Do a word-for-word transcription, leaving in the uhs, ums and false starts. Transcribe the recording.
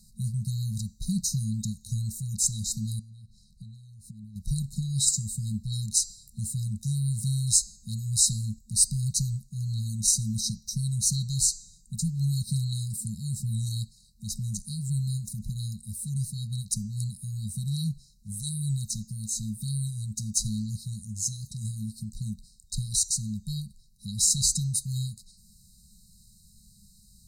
You can go over to patreon.com forward slash the Magma, and there you'll find all the podcasts, you'll find blogs, you'll find gear reviews, and also the Spartan online seamanship training syllabus, which we've been working on now for over a year. This means every month we put out a forty-five minute to one hour video, very nitty-gritty, very in detail, looking at exactly how you complete tasks on the boat, how systems work,